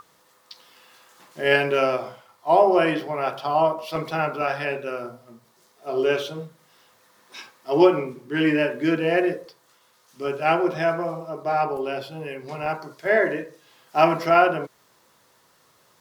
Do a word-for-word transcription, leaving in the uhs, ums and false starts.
And uh, always when I taught, sometimes I had uh, a lesson. I wasn't really that good at it, but I would have a, a Bible lesson, and when I prepared it, I would try to